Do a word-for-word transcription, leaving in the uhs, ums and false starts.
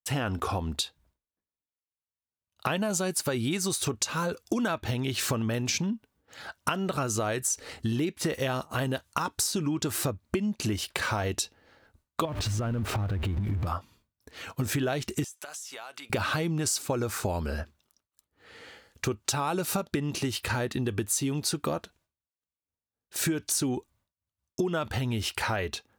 Herrn kommt. Einerseits war Jesus total unabhängig von Menschen, andererseits lebte er eine absolute Verbindlichkeit Gott, seinem Vater gegenüber. Und vielleicht ist das ja die geheimnisvolle Formel. Totale Verbindlichkeit in der Beziehung zu Gott führt zu Unabhängigkeit